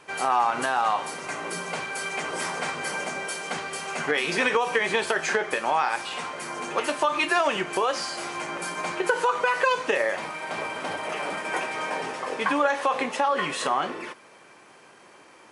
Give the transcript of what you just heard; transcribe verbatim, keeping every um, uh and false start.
Oh, no. Great, he's gonna go up there and he's gonna start tripping. Watch. What the fuck are you doing, you puss? Get the fuck back up there. You do what I fucking tell you, son.